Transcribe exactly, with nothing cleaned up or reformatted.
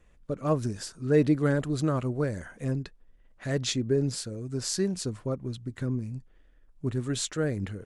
But of this Lady Grant was not aware, and, had she been so, the sense of what was becoming would have restrained her.